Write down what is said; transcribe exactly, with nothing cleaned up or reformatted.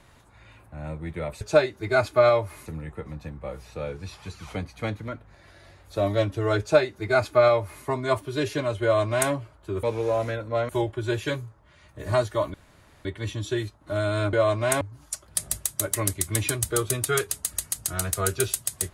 Uh, we do have to rotate the gas valve, similar equipment in both. So this is just the twenty twenty one. So I'm going to rotate the gas valve from the off position as we are now to the model I'm in at the moment, full position. It has got an ignition seat, uh, we are now, electronic ignition built into it. And if I just